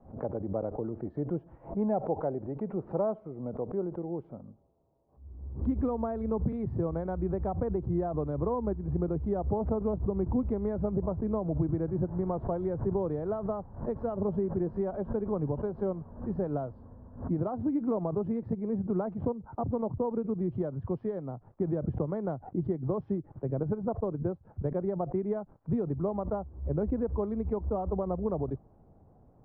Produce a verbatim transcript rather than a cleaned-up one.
Κατά την παρακολούθησή τους, είναι αποκαλυπτική του θράσους με το οποίο λειτουργούσαν. Κύκλωμα ελληνοποιήσεων έναντι δεκαπέντε χιλιάδων ευρώ με την συμμετοχή απόστρατου αστυνομικού και μιας αντιπαστινόμου που υπηρετεί σε τμήμα ασφαλείας στη Βόρεια Ελλάδα, εξάρθρωσε η Υπηρεσία Εσωτερικών Υποθέσεων της Ελλάδας. Η δράση του κυκλώματος είχε ξεκινήσει τουλάχιστον από τον Οκτώβριο του δύο χιλιάδες είκοσι ένα και διαπιστωμένα είχε εκδώσει δεκατέσσερις ταυτότητες, δέκα διαβατήρια, δύο διπλώματα, ενώ είχε διευκολύνει και οκτώ άτομα να βγουν από τη